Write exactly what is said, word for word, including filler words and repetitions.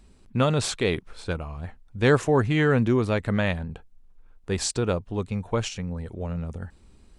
"None escape," said I. "Therefore hear and do as I command." They stood up, looking questioningly at one another.